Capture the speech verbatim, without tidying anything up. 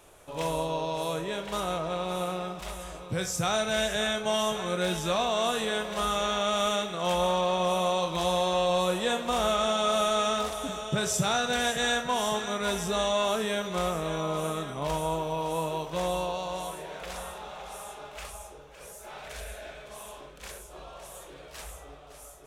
آقای من پسر امام رضای من، آقای من پسر امام رضای من، آقای